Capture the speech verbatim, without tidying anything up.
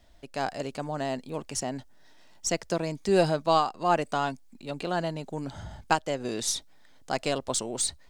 Eli, eli moneen julkisen sektorin työhön va- vaaditaan jonkinlainen niin kuin pätevyys tai kelpoisuus.